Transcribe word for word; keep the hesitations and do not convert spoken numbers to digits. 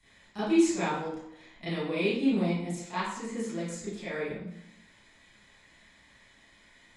Up he scrabbled, and away he went as fast as his legs could carry him.